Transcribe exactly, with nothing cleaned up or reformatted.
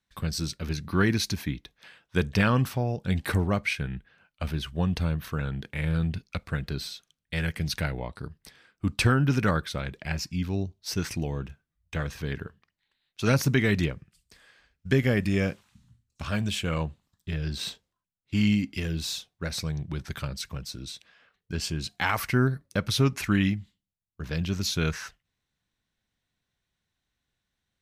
consequences of his greatest defeat, the downfall and corruption of his one-time friend and apprentice, Anakin Skywalker, who turned to the dark side as evil Sith Lord Darth Vader. So that's the big idea. Big idea behind the show is he is wrestling with the consequences. This is after Episode three, Revenge of the Sith.